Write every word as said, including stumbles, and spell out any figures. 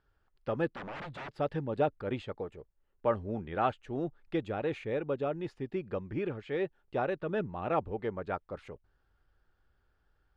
તમે તમારી જાત સાથે મજાક કરી શકો છો, પણ હું નિરાશ છું કે જ્યારે શેરબજારની સ્થિતિ ગંભીર હશે ત્યારે તમે મારા ભોગે મજાક કરશો.